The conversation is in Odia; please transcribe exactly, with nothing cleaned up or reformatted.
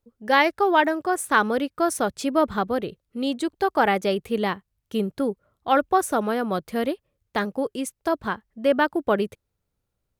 ଗାଏକୱାଡ଼ଙ୍କ ସାମରିକ ସଚିବ ଭାବରେ ନିଯୁକ୍ତ କରାଯାଇଥିଲା, କିନ୍ତୁ ଅଳ୍ପ ସମୟ ମଧ୍ୟରେ ତାଙ୍କୁ ଇସ୍ତଫା ଦେବାକୁ ପଡ଼ିଥିଲା ।